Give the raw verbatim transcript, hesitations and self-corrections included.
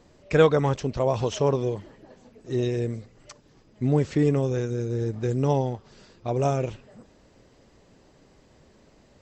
Creo que hemos hecho un trabajo sordo, eh, muy fino, de, de, de, de no hablar